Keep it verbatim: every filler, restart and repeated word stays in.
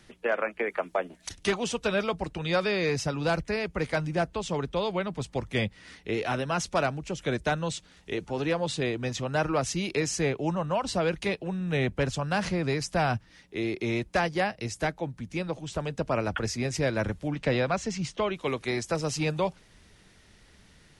este arranque de campaña. Qué gusto tener la oportunidad de saludarte, precandidato, sobre todo, bueno, pues porque eh, además para muchos queretanos, eh, podríamos eh, mencionarlo así, es eh, un honor saber que un eh, personaje de esta eh, eh, talla está compitiendo justamente para la presidencia de la República, y además es histórico lo que estás haciendo.